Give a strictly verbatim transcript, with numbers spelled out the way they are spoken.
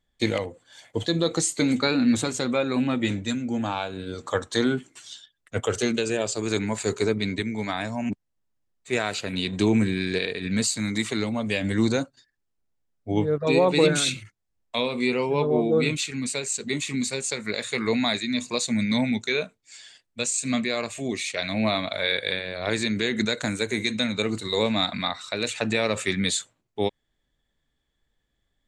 الأول. وبتبدأ قصة المك- المسلسل بقى اللي هما بيندمجوا مع الكارتيل. الكارتيل ده زي عصابة المافيا كده، بيندمجوا معاهم في عشان يدوهم ال- المس النضيف اللي هما بيعملوه ده. بيروجوا يعني. وبيمشي. اه بيروجوا، بيروجوا له. وبيمشي المسلسل بيمشي المسلسل في الآخر اللي هما عايزين يخلصوا منهم وكده. بس ما بيعرفوش يعني هو آه، آه، هايزنبرج ده كان ذكي جدا لدرجة اللي هو ما ما خلاش حد يعرف يلمسه. هو